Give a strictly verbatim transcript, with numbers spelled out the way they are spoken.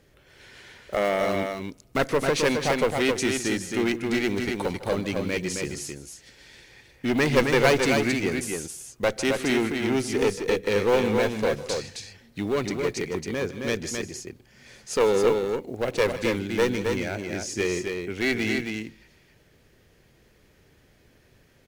Um, my profession, my profession, part of it is, is doing, dealing with the compounding medicines. You may have you may the right have ingredients, ingredients, but, but if you use, use a, a, a wrong method, method, you won't you get, get a good, good medicine. medicine. So, so what I've what been learning, learning here is uh, really, really